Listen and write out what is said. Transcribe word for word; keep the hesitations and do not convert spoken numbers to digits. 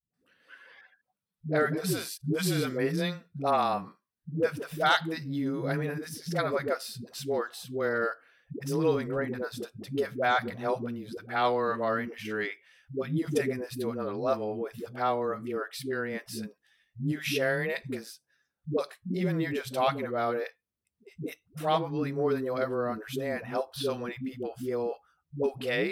Eric, this is this is amazing. Um, the, the fact that you, I mean, this is kind of like us in sports where it's a little ingrained in us to, to give back and help and use the power of our industry. But you've taken this to another level with the power of your experience and you sharing it. Because, look, even you just talking about it, it probably more than you'll ever understand helps so many people feel okay